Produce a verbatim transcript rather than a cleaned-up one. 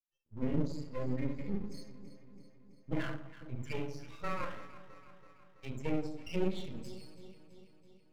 wins and refutes. Now, it takes time. It takes patience.